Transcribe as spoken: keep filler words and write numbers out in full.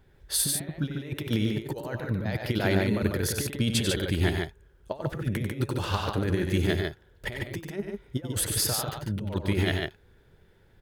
Snap پلے کے لیے quarter back کی لائنیں مرکز کے پیچھے لگتی ہیں اور پھر گیند کو ہاتھ میں دیتی ہیں، پھینکتی ہیں یا اس کے ساتھ دوڑتی ہیں۔